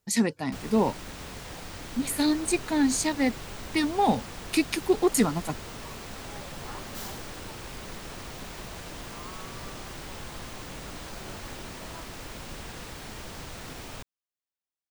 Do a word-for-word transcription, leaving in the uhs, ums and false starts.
喋ったんやけど、に、さんじかん喋っても、結局オチはなかった。